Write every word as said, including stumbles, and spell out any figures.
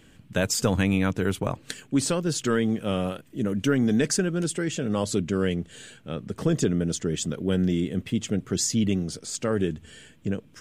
that's still hanging out there as well. We saw this during, uh, you know, during the Nixon administration and also during uh, the Clinton administration, that when the impeachment proceedings started, you know,